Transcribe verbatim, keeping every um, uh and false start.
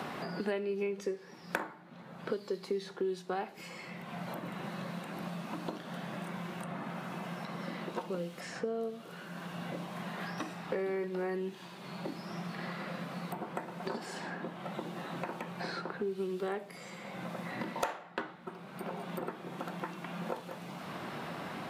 Then you're going to put the two screws back like so, and then screw them back.